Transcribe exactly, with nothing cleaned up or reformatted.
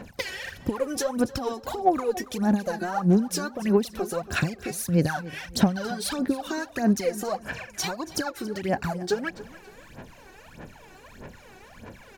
보름 전부터 콩으로 듣기만 하다가 문자 보내고 싶어서 가입했습니다. 저는 석유 화학단지에서 작업자분들의 안전을